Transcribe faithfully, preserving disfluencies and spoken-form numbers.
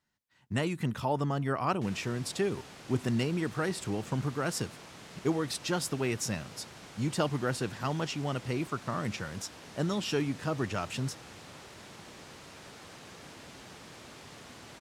Now you can call them on your auto insurance too with the Name Your Price tool from Progressive. It works just the way it sounds. You tell Progressive how much you want to pay for car insurance, and they'll show you coverage options